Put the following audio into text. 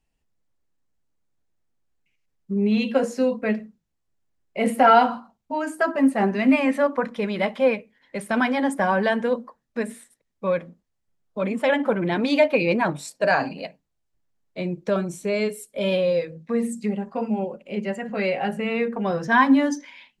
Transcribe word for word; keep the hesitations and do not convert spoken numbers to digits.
Nico, súper. Estaba justo pensando en eso porque mira que esta mañana estaba hablando pues por, por Instagram con una amiga que vive en Australia. Entonces, eh, pues yo era como, ella se fue hace como dos años